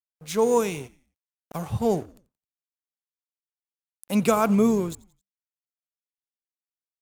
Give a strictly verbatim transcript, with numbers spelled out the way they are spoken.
joy, our hope. And God moves